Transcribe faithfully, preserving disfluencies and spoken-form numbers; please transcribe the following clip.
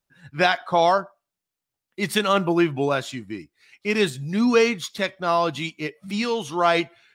that car, it's an unbelievable S U V. It is new age technology. It feels right.